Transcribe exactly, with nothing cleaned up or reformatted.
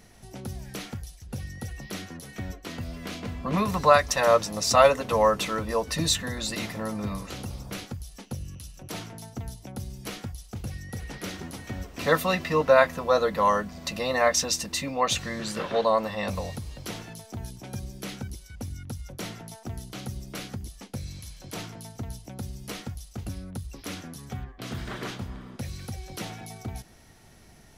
Remove the black tabs on the side of the door to reveal two screws that you can remove. Carefully peel back the weather guard to gain access to two more screws that hold on the handle.